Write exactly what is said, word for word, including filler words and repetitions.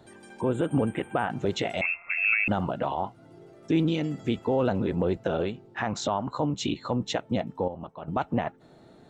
Cô rất muốn kết bạn với trẻ em nằm ở đó. Tuy nhiên vì cô là người mới tới, hàng xóm không chỉ không chấp nhận cô mà còn bắt nạt